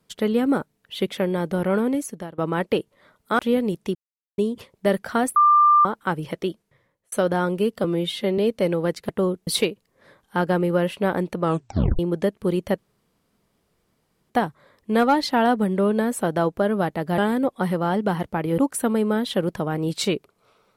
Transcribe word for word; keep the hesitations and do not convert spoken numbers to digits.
ઓસ્ટ્રેલિયામાં શિક્ષણના ધોરણોને સુધારવા માટે રાષ્ટ્રીય નીતિની દરખાસ્ત આવી હતી. સોદા અંગે કમિશને તેનો વચગાટો છે. આગામી વર્ષના અંતમાં મુદત પૂરી થતા નવા શાળા ભંડોળના સોદા ઉપર વાટાઘાટનો અહેવાલ બહાર પાડ્યો ટૂંક સમયમાં શરૂ થવાની છે.